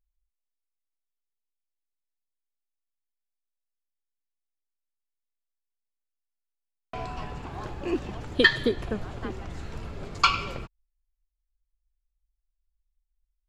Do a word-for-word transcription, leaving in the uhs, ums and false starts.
Hit, hit, go.